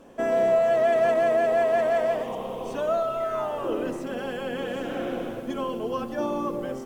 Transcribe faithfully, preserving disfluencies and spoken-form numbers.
So listen, you don't know what you're missing.